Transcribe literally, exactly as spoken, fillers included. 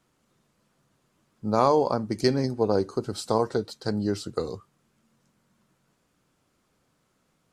Now I'm beginning what I could have started ten years ago.